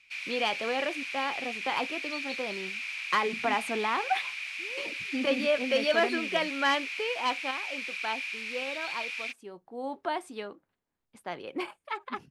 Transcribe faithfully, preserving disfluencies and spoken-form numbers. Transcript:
Mira, te voy a recitar, recitar, aquí lo tengo enfrente de mí. Alprazolam. Te, lle te llevas un calmante, ajá, en tu pastillero, ahí por si ocupas, y yo, está bien.